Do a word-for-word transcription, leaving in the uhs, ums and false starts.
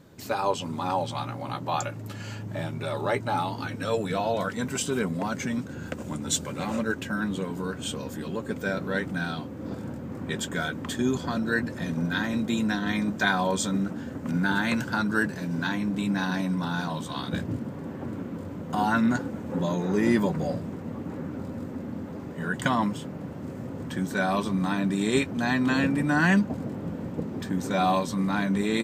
thousand miles on it when I bought it. And uh, right now, I know we all are interested in watching when the speedometer turns over. So if you look at that right now, it's got two hundred ninety-nine thousand nine hundred ninety-nine miles on it. Unbelievable. Here it comes. two thousand ninety-eight, nine ninety-nine. two thousand ninety-eight.